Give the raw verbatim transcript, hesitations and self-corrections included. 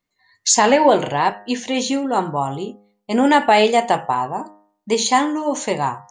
Saleu el rap i fregiu-lo amb oli en una paella tapada, deixant-lo ofegar.